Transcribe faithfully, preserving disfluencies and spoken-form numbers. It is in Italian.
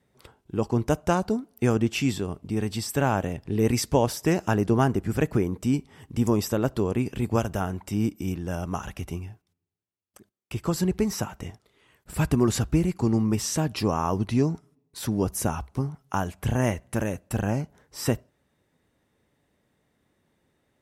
L'ho contattato e ho deciso di registrare le risposte alle domande più frequenti di voi installatori riguardanti il marketing. Che cosa ne pensate? Fatemelo sapere con un messaggio audio su WhatsApp al tre tre tre sette